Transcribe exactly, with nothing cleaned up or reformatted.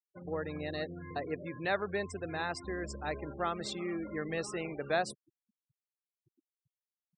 sporting in it. Uh, if you've never been to the Masters, I can promise you you're missing the best